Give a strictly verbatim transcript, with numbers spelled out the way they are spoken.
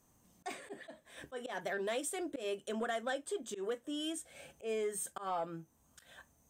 But yeah, they're nice and big. And what I like to do with these is, um,